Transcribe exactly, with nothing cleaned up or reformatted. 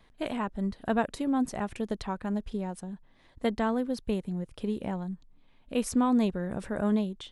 It happened, about two months after the talk on the piazza, that Dolly was bathing with Kitty Allen, a small neighbor of her own age.